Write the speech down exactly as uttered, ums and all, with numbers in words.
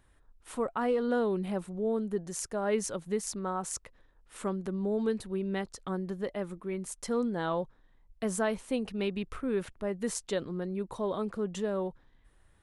For I alone have worn the disguise of this mask from the moment we met under the evergreens till now, as I think may be proved by this gentleman you call Uncle Joe.